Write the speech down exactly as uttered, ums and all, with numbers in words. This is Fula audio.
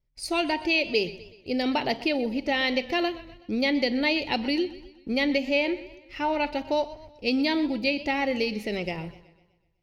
soldateɓe ina mbaɗa kewu hitande kala ñande nayi avril ñande hen hawrata ko e ñalngu jeytare leydi Sénégal